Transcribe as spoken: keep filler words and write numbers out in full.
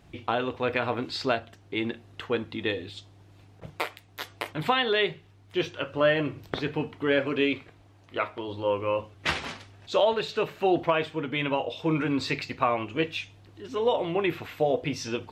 I look like I haven't slept in twenty days. And finally, just a plain zip-up grey hoodie, Yakul's logo. So all this stuff full price would have been about one hundred and sixty pounds, which is a lot of money for four pieces of